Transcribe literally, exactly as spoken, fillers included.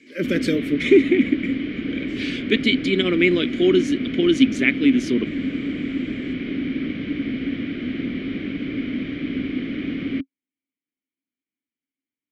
If that's helpful. But do, do you know what I mean? Like, Porter's, Porter's exactly the sort of...